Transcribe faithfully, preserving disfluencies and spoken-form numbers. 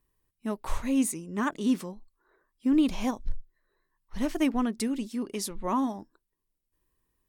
You're crazy, not evil. You need help. Whatever they want to do to you is wrong.